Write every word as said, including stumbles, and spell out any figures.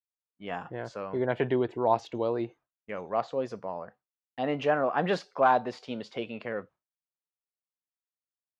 Yeah. Yeah. So you're gonna have to do with Ross Dwelley. Yo, Ross Dwelley's a baller. And in general, I'm just glad this team is taking care of